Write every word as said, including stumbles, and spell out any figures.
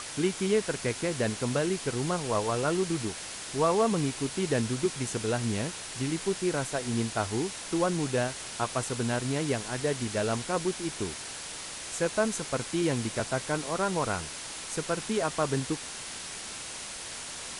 Li Qiye terkekeh dan kembali ke rumah Wawa lalu duduk. Wawa mengikuti dan duduk di sebelahnya, diliputi rasa ingin tahu, "Tuan muda, apa sebenarnya yang ada di dalam kabut itu?" "Setan seperti yang dikatakan orang-orang." "Seperti apa bentuk